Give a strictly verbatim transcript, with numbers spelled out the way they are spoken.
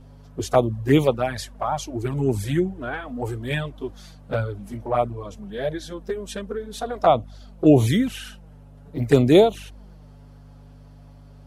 o Estado deva dar esse passo. O governo ouviu, né, um movimento é, vinculado às mulheres, eu tenho sempre salientado. Ouvir, entender,